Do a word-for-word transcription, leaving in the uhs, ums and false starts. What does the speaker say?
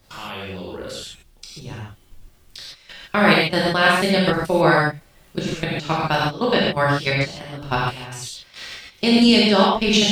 high and low risk. Yeah. All right, then lastly, number four, which we're going to talk about a little bit more here to end the podcast. In the adult patient